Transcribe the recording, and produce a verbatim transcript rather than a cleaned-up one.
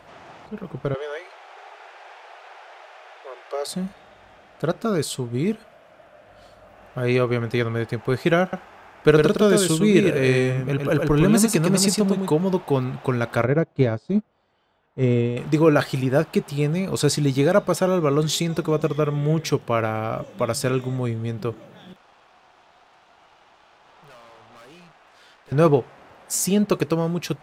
Se recupera bien ahí. Buen pase. Trata de subir. Ahí obviamente ya no me dio tiempo de girar. Pero, pero trata de, de subir. subir. Eh, el, el, el, el problema es que, que no me siento muy cómodo con, con la carrera que hace. Eh, digo, la agilidad que tiene. O sea, si le llegara a pasar al balón, siento que va a tardar mucho para, para hacer algún movimiento. De nuevo, siento que toma mucho